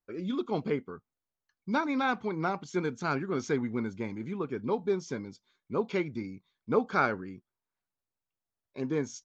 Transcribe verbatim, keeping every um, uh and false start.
you look on paper, ninety-nine point nine percent of the time, you're going to say we win this game. If you look at no Ben Simmons, no K D, no Kyrie, and then